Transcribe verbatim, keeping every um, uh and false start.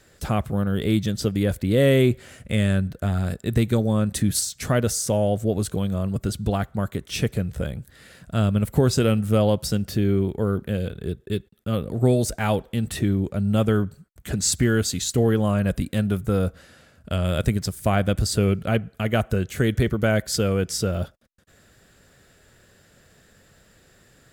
top runner agents of the F D A, and uh, they go on to s- try to solve what was going on with this black market chicken thing. Um, and of course, it envelops into, or uh, it, it uh, rolls out into another conspiracy storyline at the end of the, uh, I think it's a five episode. I I got the trade paperback, so it's uh,